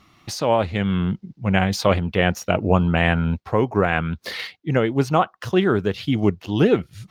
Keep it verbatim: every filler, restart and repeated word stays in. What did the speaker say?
saw him, when I saw him dance that one-man program, you know, it was not clear that he would live